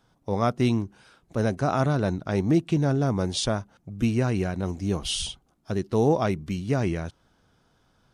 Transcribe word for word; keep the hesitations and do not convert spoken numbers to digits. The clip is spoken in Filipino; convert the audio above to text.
o ang ating pinag-aaralan ay may kinalaman sa biyaya ng Diyos. At ito ay biyaya